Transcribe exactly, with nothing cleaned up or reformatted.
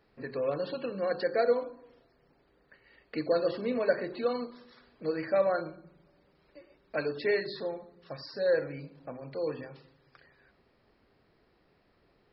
de todo. A nosotros nos achacaron que cuando asumimos la gestión nos dejaban a Lo Celso, a Cervi, a Montoya.